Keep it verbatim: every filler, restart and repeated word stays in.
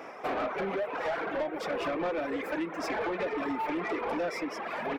vamos a llamar a diferentes escuelas y a diferentes clases